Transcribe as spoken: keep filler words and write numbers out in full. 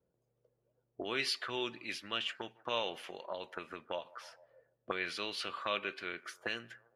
Voice code is much more powerful out of the box, but is also harder to extend.